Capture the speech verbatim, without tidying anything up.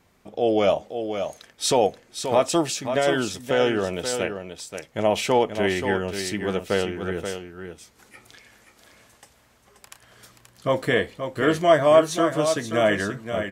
Oh well, oh well. So, so hot surface igniter is a failure on this thing, on this thing, and I'll show it to you here and see where the failure is. Okay, okay. Here's my hot surface igniter.